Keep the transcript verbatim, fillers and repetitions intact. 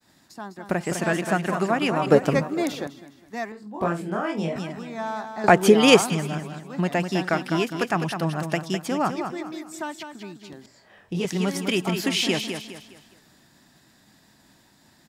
Профессор Александров говорил об этом. Познание отелеснено. Мы такие, как есть, потому что у нас такие тела. Если мы встретим существ,